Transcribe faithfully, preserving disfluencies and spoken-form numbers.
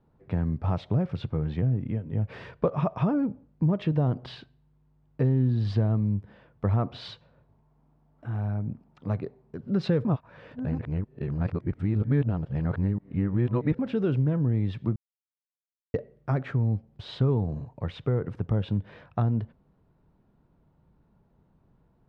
um, past life, I suppose. Yeah, yeah, yeah. But h- how much of that is um, perhaps um, like, let's say, if much of those memories would be the actual soul or spirit of the person, and